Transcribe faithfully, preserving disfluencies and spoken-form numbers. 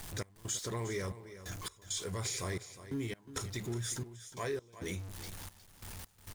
dan Awstralia, achos efallai ni am chydig wythnosau eleni.